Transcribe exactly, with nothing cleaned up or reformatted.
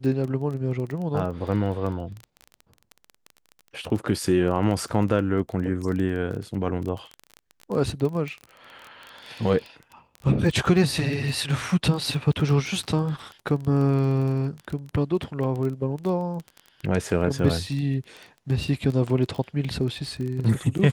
indéniablement le meilleur joueur du monde. Hein. Ah, vraiment, vraiment. Je trouve que c'est vraiment scandaleux qu'on lui ait volé euh, son ballon d'or. Ouais, c'est dommage. Ouais. Après, tu connais, c'est c'est le foot, hein, c'est pas toujours juste. Hein. Comme, euh, comme plein d'autres, on leur a volé le ballon d'or. Hein. Ouais, c'est vrai, Comme c'est vrai. Messi, Messi qui en a volé trente mille, ça aussi, c'est c'est un truc de ouf.